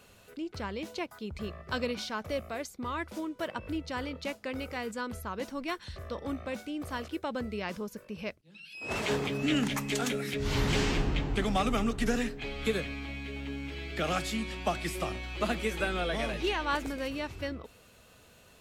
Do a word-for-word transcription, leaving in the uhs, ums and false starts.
अपनी चालें चेक की थी। अगर इस शातिर पर स्मार्टफोन पर अपनी चालें चेक करने का इल्जाम साबित हो गया तो उन पर तीन साल की पाबंदी आयद हो सकती है। देखो मालूम है हम लोग किधर है? किधर? कराची, पाकिस्तान। पाकिस्तान वाला कराची। ये आवाज मज़ाहिया फिल्म